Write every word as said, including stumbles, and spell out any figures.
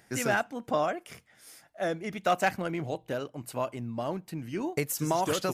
im Apple Park. Ähm, ich bin tatsächlich noch in meinem Hotel, und zwar in Mountain View. Jetzt das machst du das